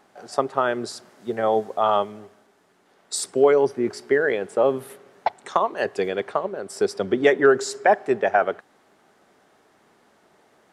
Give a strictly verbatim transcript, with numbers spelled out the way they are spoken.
sometimes, you know, um, spoils the experience of commenting in a comment system, but yet you're expected to have a